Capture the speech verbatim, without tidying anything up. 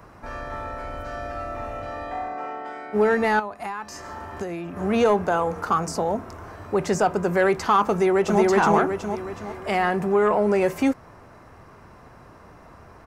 We're now at the Rio Bell console, which is up at the very top of the original, the original tower, original, original, and we're only a few